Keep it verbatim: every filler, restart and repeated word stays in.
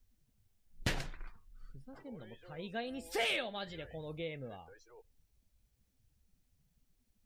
ふざけんな、もう大概にせえよマジでこのゲームは。